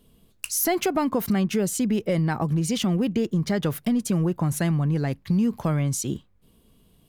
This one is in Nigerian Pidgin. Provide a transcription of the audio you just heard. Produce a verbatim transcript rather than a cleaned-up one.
Central Bank of Nigeria C B N na organization wey dey in charge of anything wey concern money like new currency.